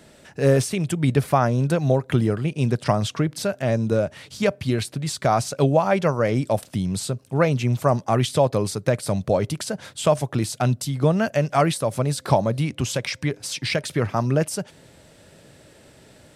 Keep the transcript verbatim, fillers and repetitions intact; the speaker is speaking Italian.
Uh, seem to be defined more clearly in the transcripts, and uh, he appears to discuss a wide array of themes, ranging from Aristotle's text on poetics, Sophocles' Antigone, and Aristophanes' comedy to Shakespeare, Shakespeare Hamlet's